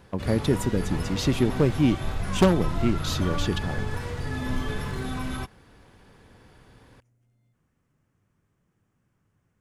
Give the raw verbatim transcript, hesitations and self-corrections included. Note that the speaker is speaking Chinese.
召开这次的紧急视讯会议，希望稳定石油市场。